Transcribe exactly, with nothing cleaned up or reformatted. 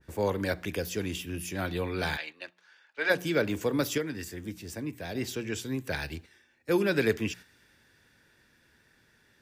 piattaforme e applicazioni istituzionali online relative all'informazione dei servizi sanitari e sociosanitari è una delle principali